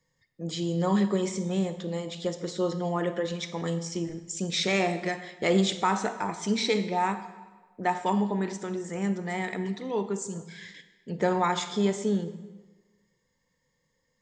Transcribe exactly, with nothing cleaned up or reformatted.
de não reconhecimento, né, de que as pessoas não olham pra gente como a gente se, se enxerga, e aí a gente passa a se enxergar da forma como eles estão dizendo, né? É muito louco, assim. Então eu acho que, assim,